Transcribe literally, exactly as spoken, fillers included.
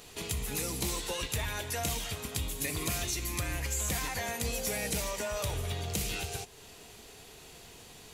누구보다도 내 마지막 사랑이 되도록